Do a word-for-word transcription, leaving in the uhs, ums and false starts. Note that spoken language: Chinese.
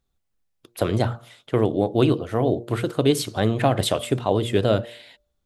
怎么讲？就是我我有的时候我不是特别喜欢绕着小区跑，我觉得